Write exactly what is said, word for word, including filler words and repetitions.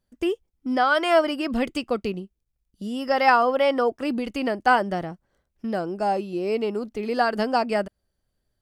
ಮತ್ತಿ ನಾನೇ ಅವ್ರಿಗಿ ಬಡ್ತಿ ಕೊಟ್ಟಿನಿ, ಈಗರೆ ಅವ್ರೇ ನೌಕ್ರಿ ಬಿಡ್ತೀನಂತ ಅಂದಾರ, ನಂಗ ಏನೇನೂ ತಿಳೀಲಾರ್ದ್ಹಂಗ್ ಆಗ್ಯಾದ.